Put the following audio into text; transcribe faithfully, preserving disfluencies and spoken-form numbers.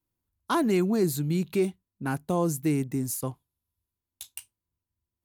A na-enwe ezumike na Tọzdee dị nsọ.